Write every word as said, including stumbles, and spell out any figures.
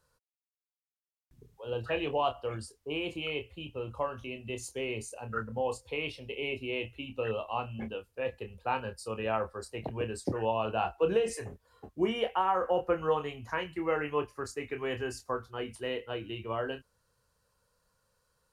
Well, I'll tell you what, there's eighty-eight people currently in this space, and they're the most patient eighty-eight people on the fucking planet, so they are, for sticking with us through all that. But listen, we are up and running. Thank you very much for sticking with us for tonight's Late Night League of Ireland.